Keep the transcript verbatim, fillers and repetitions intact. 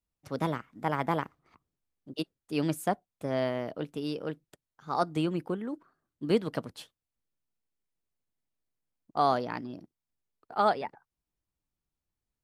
ودلع دلع دلع. جيت يوم السبت، آه، قلت ايه، قلت هقضي يومي كله بيض وكابوتشي. اه يعني. اه يعني